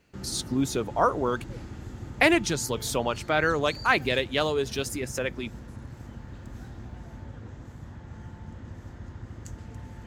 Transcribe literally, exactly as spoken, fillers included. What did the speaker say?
exclusive artwork, and it just looks so much better. Like, I get it. Yellow is just the aesthetically